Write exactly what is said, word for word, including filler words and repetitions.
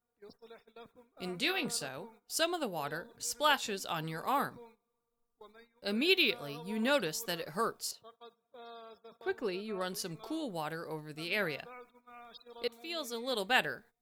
In doing so, some of the water splashes on your arm. Immediately, you notice that it hurts. Quickly, you run some cool water over the area. It feels a little better,